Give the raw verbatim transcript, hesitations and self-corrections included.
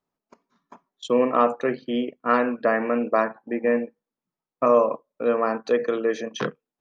Soon after, he and Diamondback begin a romantic relationship.